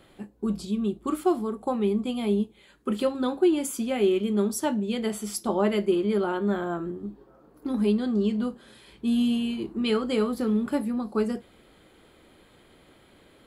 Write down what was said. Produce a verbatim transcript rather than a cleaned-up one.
o Jimmy, por favor, comentem aí, porque eu não conhecia ele, não sabia dessa história dele lá na, no Reino Unido, e, meu Deus, eu nunca vi uma coisa